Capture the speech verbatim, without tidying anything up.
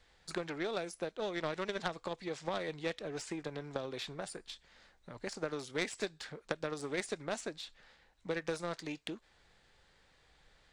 is going to realize that, oh, you know, I don't even have a copy of Y, and yet I received an invalidation message. Okay, so that was wasted. That that was a wasted message, but it does not lead to